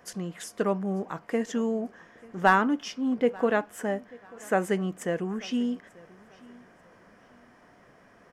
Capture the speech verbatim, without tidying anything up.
ovocných stromů a keřů, vánoční dekorace, sazenice růží